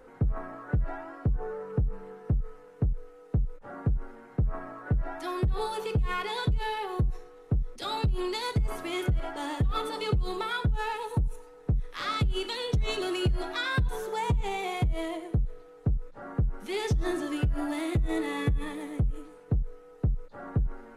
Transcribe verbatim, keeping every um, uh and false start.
Don't know if you got a girl, don't mean to disrespect, but arms of you rule my world. I even dream of you, I swear. Visions of you and I.